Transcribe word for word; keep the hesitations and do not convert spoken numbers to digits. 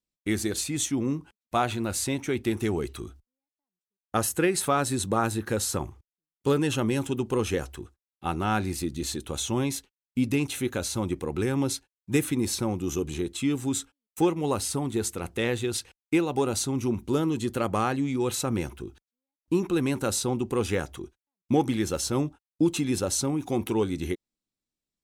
Exercício um, página cento e oitenta e oito. As três fases básicas são: planejamento do projeto, análise de situações, identificação de problemas, definição dos objetivos, formulação de estratégias, elaboração de um plano de trabalho e orçamento, implementação do projeto, mobilização, utilização e controle de recursos.